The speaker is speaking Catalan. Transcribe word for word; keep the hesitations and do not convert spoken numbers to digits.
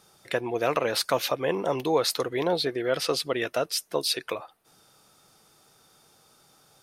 Aquest model reescalfament amb dues turbines i diverses varietats del cicle.